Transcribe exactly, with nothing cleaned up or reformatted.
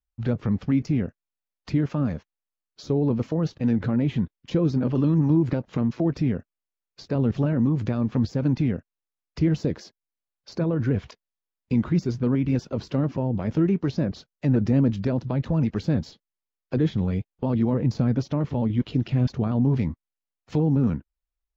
up from three tier. Tier five. Soul of the Forest and Incarnation, Chosen of Elune moved up from four tier. Stellar Flare moved down from seven tier. Tier six. Stellar Drift. Increases the radius of starfall by thirty percent, and the damage dealt by twenty percent. Additionally, while you are inside the starfall you can cast while moving. Full Moon.